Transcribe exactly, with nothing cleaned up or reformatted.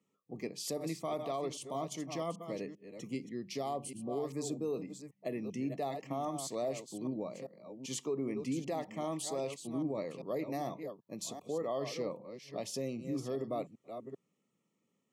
We'll get a seventy-five dollars sponsored job credit to get your jobs more visibility at Indeed.com slash Blue Wire. Just go to Indeed.com slash Blue Wire right now and support our show by saying you heard about